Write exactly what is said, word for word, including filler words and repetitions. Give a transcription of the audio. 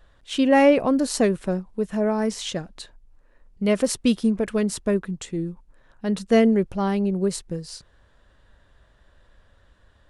She lay on the sofa with her eyes shut, never speaking but when spoken to, and then replying in whispers.